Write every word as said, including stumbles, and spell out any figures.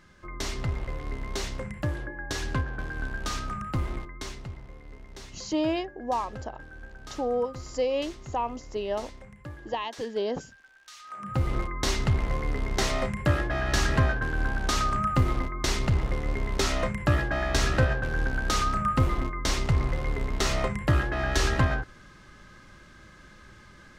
She wanted to say something that this